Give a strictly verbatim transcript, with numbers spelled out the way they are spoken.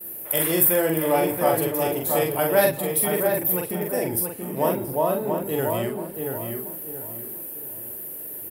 And is there a new writing project taking shape? I read two, two different conflicting things. One, one, one interview, interview.